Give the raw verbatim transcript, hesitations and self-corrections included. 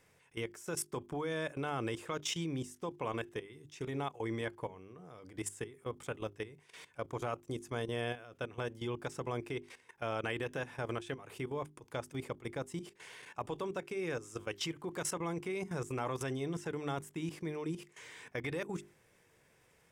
jak se stopuje na nejchladší místo planety, čili na Oymyakon, kdysi před lety. Pořád nicméně tenhle díl Casablanky najdete v našem archivu a v podcastových aplikacích. A potom taky z večírku Casablanky, z narozenin sedmnáctých minulých, kde už